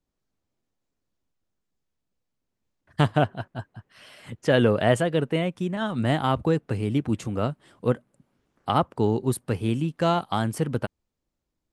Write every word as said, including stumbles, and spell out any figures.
चलो ऐसा करते हैं कि ना मैं आपको एक पहेली पूछूंगा और आपको उस पहेली का आंसर